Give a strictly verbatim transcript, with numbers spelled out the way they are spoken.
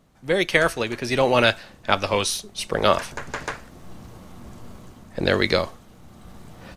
very carefully because you don't want to have the hose spring off. And there we go.